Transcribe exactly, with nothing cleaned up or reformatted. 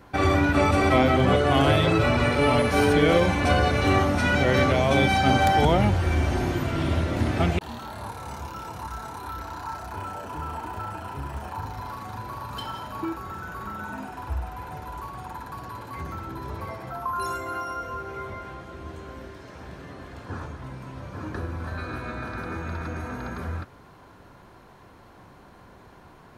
Five over nine times two. Thirty dollars times four. Hundred.